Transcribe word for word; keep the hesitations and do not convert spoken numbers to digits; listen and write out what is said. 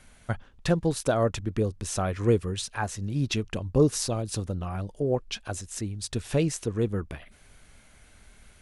Temples that are to be built beside rivers, as in Egypt, on both sides of the Nile, ought, as it seems, to face the river bank.